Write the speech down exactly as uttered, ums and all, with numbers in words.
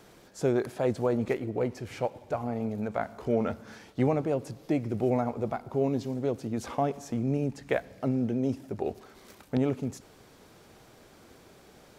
so that it fades away and you get your weight of shot dying in the back corner. You want to be able to dig the ball out of the back corners. You want to be able to use height, so you need to get underneath the ball. When you're looking to